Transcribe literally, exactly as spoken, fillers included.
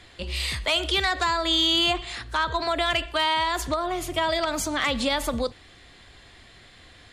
Thank you Natali. Kak, aku mau dong request, boleh sekali langsung aja sebut